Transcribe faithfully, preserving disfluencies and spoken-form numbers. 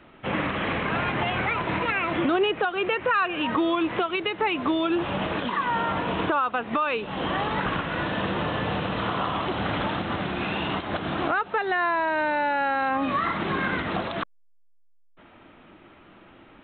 נוני, תוריד את העיגול, תוריד את העיגול. טוב, אז בואי. הופלה.